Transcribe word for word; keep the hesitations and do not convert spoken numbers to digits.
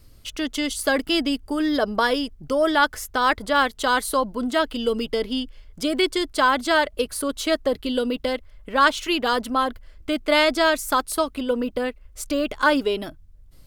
च सड़कें दी कुल लंबाई दो लक्ख सताठ ज्हार चार सौ बुंजा किलोमीटर ही, जेह्‌दे च चार ज्हार इक सौ छअत्तर किलोमीटर राश्ट्री राजमार्ग ते त्रै ज्हार सत्त सौ किलोमीटर स्टेट हाईवेऽ न।